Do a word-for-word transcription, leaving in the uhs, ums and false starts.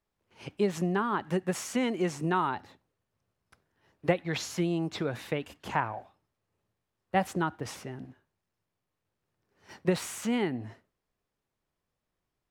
is not, the, the sin is not that you're singing to a fake cow. That's not the sin. The sin